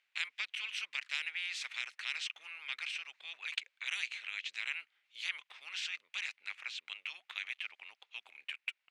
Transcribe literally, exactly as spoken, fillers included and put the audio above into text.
ام پت ژول سُہ برطانوی سفارت خانس کُن مگر سُہ رُکوو أکۍ رٲکھۍ رٲچھ درن ییٚمہِ خوٗنہٕ سۭتۍ بٔرِتھ نفرس بندوٗق ہٲوِتھ رُکنُک حُکم دیُت